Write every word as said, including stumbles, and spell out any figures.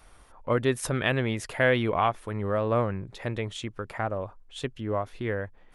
Or did some enemies carry you off when you were alone, tending sheep or cattle, ship you off here,